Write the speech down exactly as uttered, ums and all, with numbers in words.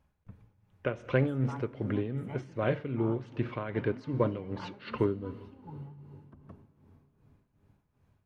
Das drängendste Problem ist zweifellos die Frage der Zuwanderungsströme.